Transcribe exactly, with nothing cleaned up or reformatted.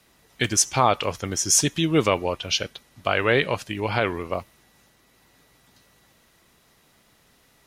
It is part of the Mississippi River watershed, by way of the Ohio River.